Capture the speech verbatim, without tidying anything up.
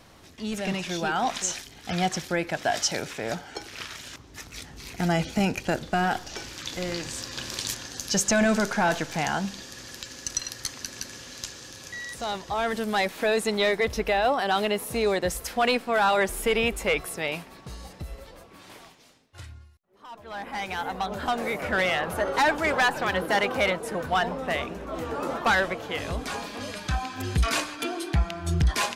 even throughout, and you have to break up that tofu. And I think that that is, just don't overcrowd your pan. So I'm armed with my frozen yogurt to go, and I'm gonna see where this twenty-four hour city takes me. Popular hangout among hungry Koreans, and every restaurant is dedicated to one thing: barbecue.